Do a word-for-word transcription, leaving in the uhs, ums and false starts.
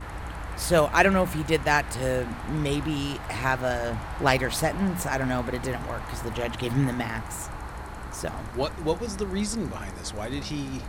So I don't know if he did that to maybe have a lighter sentence. I don't know, but it didn't work because the judge gave him the max. So what what was the reason behind this? Why did he